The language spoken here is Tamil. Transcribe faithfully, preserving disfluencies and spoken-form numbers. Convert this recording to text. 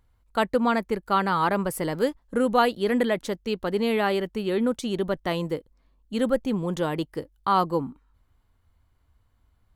கட்டுமானத்திற்கான ஆரம்ப செலவு ரூபாய் இரண்டு லட்சத்தி பதினேழாயிரத்தி எழுநூற்றி இருபத்தைந்து (இருபத்தி மூன்று அடிக்கு) ஆகும்.